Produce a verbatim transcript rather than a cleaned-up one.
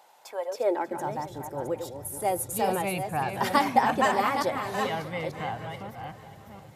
to attend Arkansas Fashion School, which says so much. Very proud. I can imagine. We are very proud.